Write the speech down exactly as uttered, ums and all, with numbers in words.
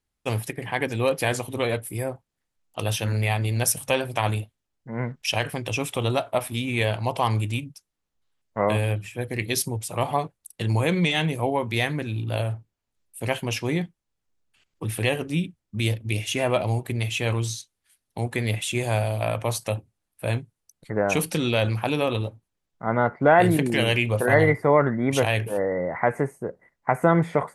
طب افتكر حاجة دلوقتي عايز اخد رأيك فيها، علشان يعني الناس اختلفت عليها. مم. مش عارف انت شفت ولا لأ، في مطعم جديد. اه. آه، مش فاكر اسمه بصراحة. المهم يعني هو بيعمل آه، فراخ مشوية. والفراخ دي بي- بيحشيها بقى، ممكن يحشيها رز، ممكن يحشيها باستا. فاهم؟ كده. شفت ال- المحل ده ولا لأ؟ انا طلع هي الفكرة لي غريبة طلع لي فأنا صور ليه، مش بس عارف. آه، حاسس حاسس انا مش شخص